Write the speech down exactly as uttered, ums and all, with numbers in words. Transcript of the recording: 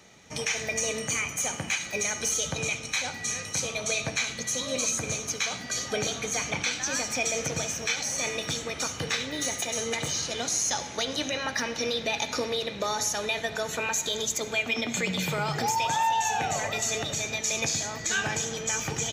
Giving my name tied up, and I'll be sitting at the top, chilling with a cup of tea and listening to rock. When niggas act like bitches, I tell them to wear some gloss, and if you ain't fucking with me, I tell them not to chill us. So when you're in my company, better call me the boss. I'll never go from my skinnies to wearing a pretty frock. I'm steady chasing the brothers and leaving them in a shock. I'm running your mouth again.